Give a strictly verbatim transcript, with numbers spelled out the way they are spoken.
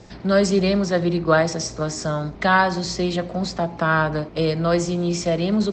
Nós iremos averiguar essa situação. Caso seja constatada, é, nós iniciaremos o